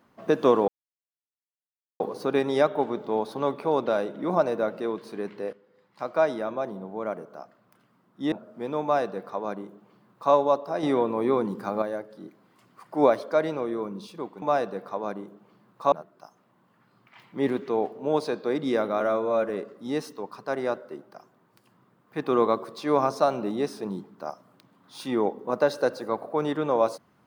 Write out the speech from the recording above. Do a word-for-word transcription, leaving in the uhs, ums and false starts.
ペトロ、それにヤコブとその兄弟ヨハネだけを連れて高い山に登られた。家の目の前で変わり、顔は太陽のように輝き、服は光のように白く前で変わり、顔になった。見るとモーセとエリアが現れ、イエスと語り合っていた。ペトロが口を挟んでイエスに言った。主よ、私たちがここにいるのは